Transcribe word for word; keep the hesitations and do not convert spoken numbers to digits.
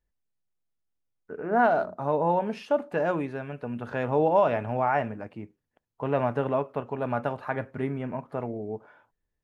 لا، هو هو مش شرط قوي زي ما انت متخيل. هو اه يعني هو عامل اكيد. كل ما هتغلى اكتر، كل ما هتاخد حاجه بريميوم اكتر،